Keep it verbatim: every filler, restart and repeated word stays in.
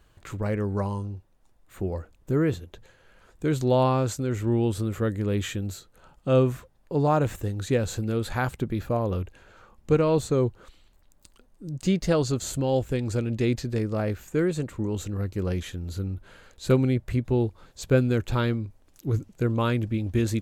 right or wrong for. There isn't. There's laws and there's rules and there's regulations of a lot of things, yes, and those have to be followed. But also, details of small things on a day-to-day life, there isn't rules and regulations. And so many people spend their time with their mind being busy